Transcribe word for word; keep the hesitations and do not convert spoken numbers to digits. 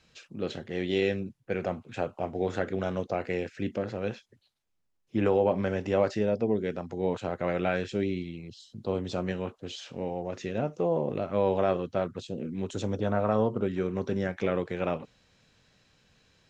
lo saqué bien, pero tampoco, o sea, tampoco saqué una nota que flipa, ¿sabes? Y luego ba- me metí a bachillerato porque tampoco, o sea, acabé la ESO y todos mis amigos, pues, o bachillerato o, la- o grado, tal, pues eh, muchos se metían a grado, pero yo no tenía claro qué grado.